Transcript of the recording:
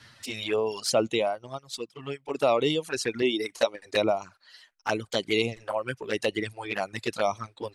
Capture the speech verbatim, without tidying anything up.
decidió saltearnos a nosotros los importadores y ofrecerle directamente a, la, a los talleres enormes, porque hay talleres muy grandes que trabajan con